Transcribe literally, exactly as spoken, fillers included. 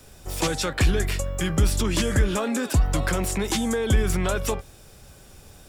Falscher Klick, wie bist du hier gelandet? Du kannst ne E-Mail lesen, als ob